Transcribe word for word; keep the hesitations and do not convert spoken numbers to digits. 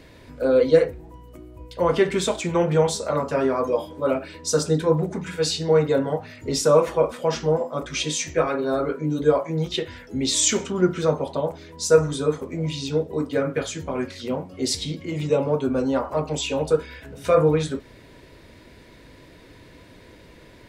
Euh, y a en quelque sorte une ambiance à l'intérieur à bord. Voilà, ça se nettoie beaucoup plus facilement également et ça offre franchement un toucher super agréable, une odeur unique, mais surtout le plus important, ça vous offre une vision haut de gamme perçue par le client et ce qui évidemment de manière inconsciente favorise le